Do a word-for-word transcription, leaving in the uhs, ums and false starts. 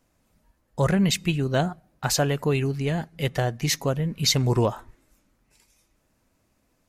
Horren ispilu da azaleko irudia eta diskoaren izenburua.